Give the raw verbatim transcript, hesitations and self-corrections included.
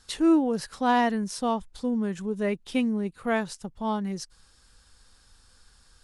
too was clad in soft plumage with a kingly crest upon his